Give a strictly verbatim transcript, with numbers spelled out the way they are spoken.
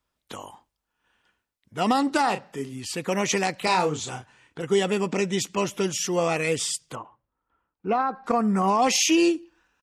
Domandategli se conosce la causa per cui avevo predisposto il suo arresto. La conosci?